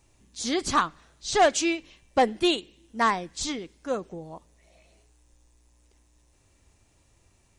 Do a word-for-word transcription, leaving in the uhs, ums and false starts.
职场、社区、本地乃至各国。